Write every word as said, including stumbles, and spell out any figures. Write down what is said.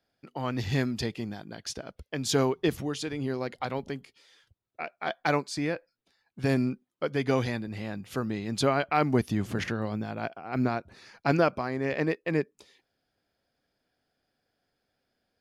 on him taking that next step. And so if we're sitting here like, I don't think, I, I don't see it, then they go hand in hand for me. And so I, I'm with you for sure on that. I, I'm not, I'm not buying it. And it, and it,